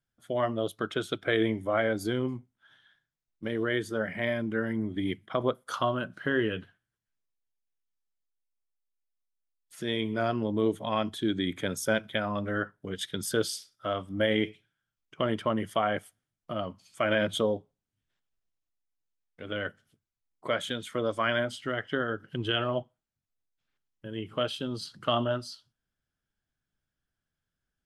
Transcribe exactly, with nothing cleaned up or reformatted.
forum, those participating via Zoom may raise their hand during the public comment period. Seeing none, we'll move on to the consent calendar, which consists of May twenty twenty-five uh, financial. Are there questions for the finance director or in general? Any questions, comments?